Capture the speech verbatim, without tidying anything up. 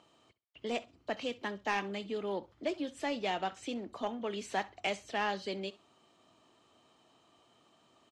และประเทศต่างๆในยุโรปได้หยุดใช้ยาวัคซีนของบริษัท AstraZeneca